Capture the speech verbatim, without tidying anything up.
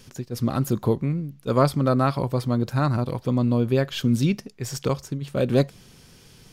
sich das mal anzugucken. Da weiß man danach auch, was man getan hat. Auch wenn man Neuwerk schon sieht, ist es doch ziemlich weit weg.